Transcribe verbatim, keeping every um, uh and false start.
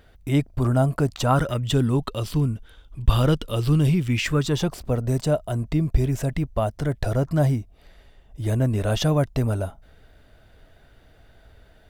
एक पूर्णांक चार अब्ज लोक असून भारत अजूनही विश्वचषक स्पर्धेच्या अंतिम फेरीसाठी पात्र ठरत नाही यानं निराशा वाटते मला.